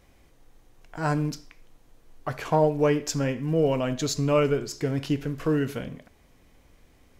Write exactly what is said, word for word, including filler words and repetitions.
And I can't wait to make more, and I just know that it's going to keep improving.